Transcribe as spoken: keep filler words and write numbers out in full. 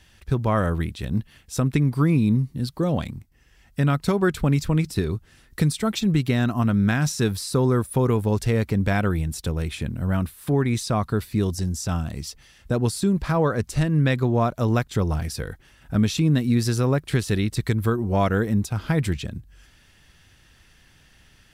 Pilbara region, something green is growing. In October twenty twenty-two, construction began on a massive solar photovoltaic and battery installation, around forty soccer fields in size, that will soon power a ten megawatt electrolyzer, a machine that uses electricity to convert water into hydrogen.